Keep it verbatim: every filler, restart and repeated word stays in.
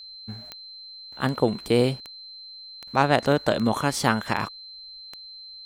Anh cũng chê. Ba vẽ tôi tới một khách sạn khác.